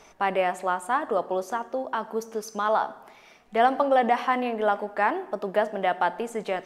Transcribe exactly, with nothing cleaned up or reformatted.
pada Selasa dua puluh satu Agustus malam. Dalam penggeledahan yang dilakukan, petugas mendapati sejumlah